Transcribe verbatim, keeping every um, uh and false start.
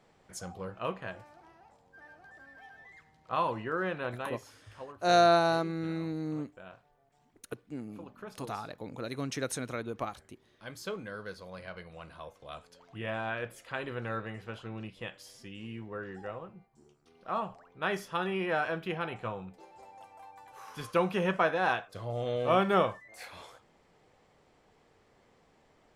simpler. Okay. Oh, you're in a nice colorful um, like that. Totale, comunque, la riconciliazione tra le due parti. I'm so nervous only having one health left. Yeah, it's kind of unnerving, especially when you can't see where you're going. Oh, nice honey, uh, empty honeycomb. Just don't get hit by that. Don't. Oh, no.